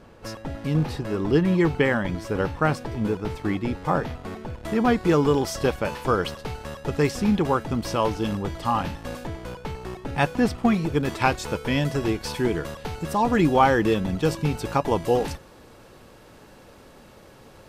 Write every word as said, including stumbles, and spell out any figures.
into the linear bearings that are pressed into the three D part. They might be a little stiff at first, but they seem to work themselves in with time. At this point, you can attach the fan to the extruder. It's already wired in and just needs a couple of bolts.